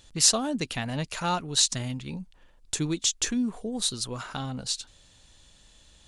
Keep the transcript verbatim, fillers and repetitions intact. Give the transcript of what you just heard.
Beside the cannon a cart was standing, to which two horses were harnessed.